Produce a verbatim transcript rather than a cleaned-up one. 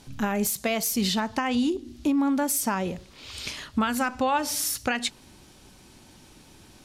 A espécie Jataí e Mandaçaia. Mas após praticamente